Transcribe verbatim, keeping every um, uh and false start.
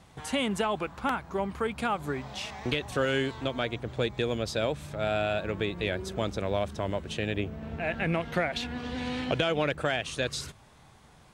ten's Albert Park Grand Prix coverage. Get through, not make a complete deal of myself. Uh, it'll be, you know, it's once in a lifetime opportunity. Uh, and not crash. I don't want to crash. That's